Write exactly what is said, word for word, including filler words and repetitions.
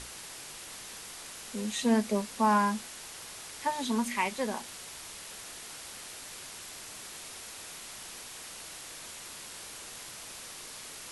辐射的话，它是什么材质的？